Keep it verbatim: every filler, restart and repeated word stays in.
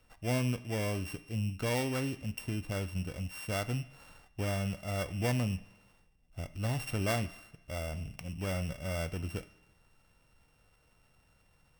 One was in Galway in two thousand seven, when a woman uh, lost her life um, when uh, there was a